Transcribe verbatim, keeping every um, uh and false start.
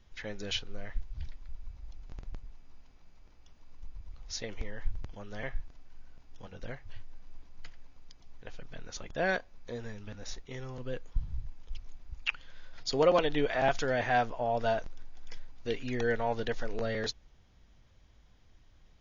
transition there. Same here, one there, one to there. And if I bend this like that, and then bend this in a little bit. So what I want to do after I have all that, the ear and all the different layers,